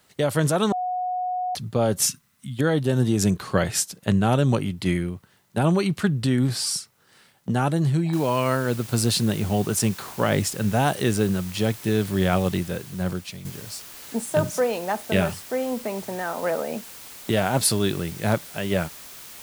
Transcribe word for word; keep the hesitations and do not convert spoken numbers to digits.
Yeah, friends, I don't know, but your identity is in Christ and not in what you do, not in what you produce, not in who you are or the position that you hold. It's in Christ. And that is an objective reality that never changes. It's so and freeing. That's the yeah. most freeing thing to know, really. Yeah, absolutely. Uh, yeah.